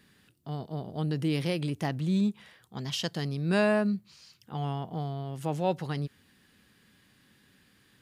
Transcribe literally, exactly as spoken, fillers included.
on, on, on a des règles établies. On achète un immeuble, on, on va voir pour un immeuble.